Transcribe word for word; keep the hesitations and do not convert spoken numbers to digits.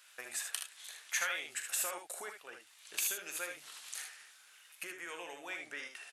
things change so quickly. As soon as they give you a little wing beat,